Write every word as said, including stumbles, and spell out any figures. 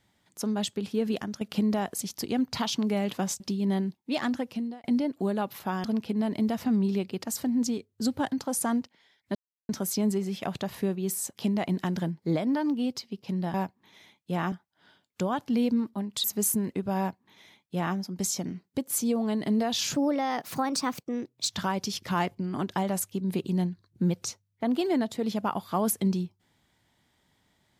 Zum Beispiel hier, wie andere Kinder sich zu ihrem Taschengeld was dienen, wie andere Kinder in den Urlaub fahren, Kindern in der Familie geht. Das finden sie super interessant. Natürlich interessieren sie sich auch dafür, wie es Kinder in anderen Ländern geht, wie Kinder ja dort leben und das Wissen über ja so ein bisschen Beziehungen in der Schule, Freundschaften, Streitigkeiten und all das geben wir ihnen mit. Dann gehen wir natürlich aber auch raus in die